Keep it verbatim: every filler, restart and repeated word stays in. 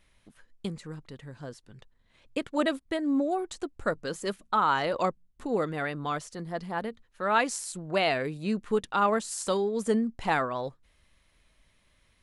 interrupted her husband. "It would have been more to the purpose if I or poor Mary Marston had had it, for I swear you put our souls in peril."